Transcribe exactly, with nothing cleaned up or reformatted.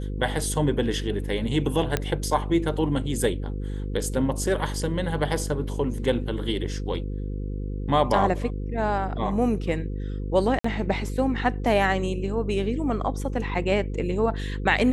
بحس هون ببلش غيرتها. يعني هي بتظلها تحب صاحبتها طول ما هي زيها، بس لما تصير أحسن منها بحسها بدخل في قلبها الغيرة شوي. ما بعرف. على فكرة آه. ممكن والله أنا بحسهم حتى يعني اللي هو بيغيروا من أبسط الحاجات، اللي هو مع إن